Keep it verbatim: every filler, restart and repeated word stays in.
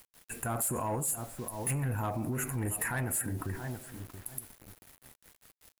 dazu aus, Engel haben ursprünglich keine Flügel.